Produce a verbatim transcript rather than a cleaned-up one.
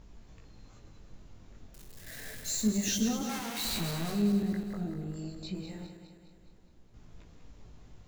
смешная семейная комедия